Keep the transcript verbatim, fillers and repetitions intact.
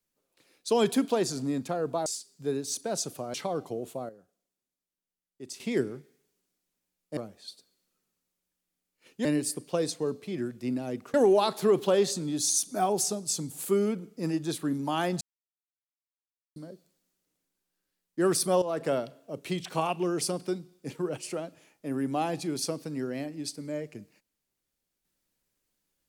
There's only two places in the entire Bible that it specifies charcoal fire. It's here and Christ. And it's the place where Peter denied Christ. You ever walk through a place and you smell some, some food and it just reminds you? You ever smell like a, a peach cobbler or something in a restaurant and it reminds you of something your aunt used to make? And